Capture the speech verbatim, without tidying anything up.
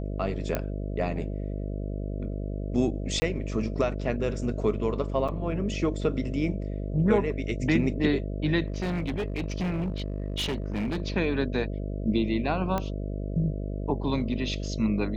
ayrıca. Yani bu şey mi? Çocuklar kendi arasında koridorda falan mı oynamış yoksa bildiğin Yok, böyle bir etkinlik de, gibi? E, iletişim gibi etkinlik şeklinde çevrede veliler var. Okulun giriş kısmında